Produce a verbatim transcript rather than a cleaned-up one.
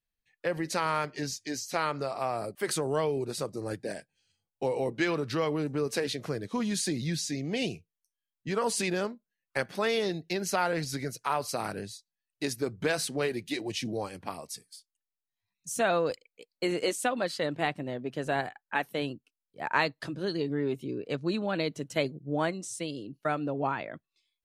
every time it's, it's time to uh, fix a road or something like that, or, or build a drug rehabilitation clinic. Who you see? You see me. You don't see them. And playing insiders against outsiders is the best way to get what you want in politics. So it's so much to unpack in there, because I, I think I completely agree with you. If we wanted to take one scene from The Wire